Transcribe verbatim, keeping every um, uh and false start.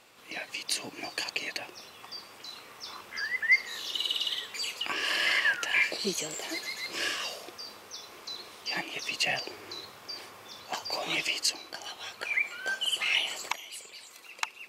Ja, wie zogen nog Rakete. Ah, tak. Widział, tak? Wow. Ja nie widział. Oko nie widzą.